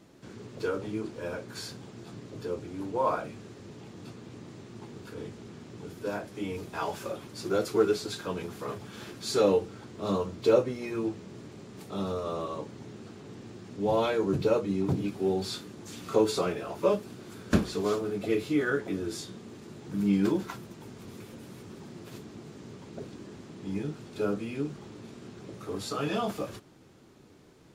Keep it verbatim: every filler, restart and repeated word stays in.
W X, W Y. Okay, with that being alpha. So that's where this is coming from. So um, W uh, Y over W equals cosine alpha. So what I'm going to get here is mu, mu W cosine alpha.